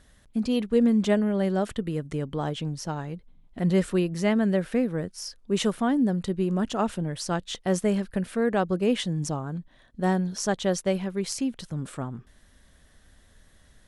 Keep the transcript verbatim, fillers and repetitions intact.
Indeed, women generally love to be of the obliging side, and if we examine their favorites, we shall find them to be much oftener such as they have conferred obligations on than such as they have received them from.